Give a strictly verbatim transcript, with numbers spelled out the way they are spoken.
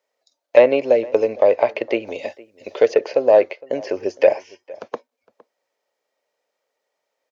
any labelling by academia and critics alike until his death.